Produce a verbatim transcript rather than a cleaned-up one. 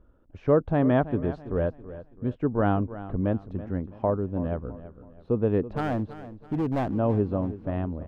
A short time after this threat, Mister Brown commenced to drink harder than ever, so that at times he did not know his own family.